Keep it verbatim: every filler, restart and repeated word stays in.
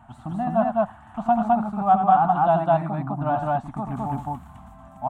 सुन्ने र प्रशंसा सुरुवातमा आज जारी गरेको द्रष्टास्थितिको रिपोर्ट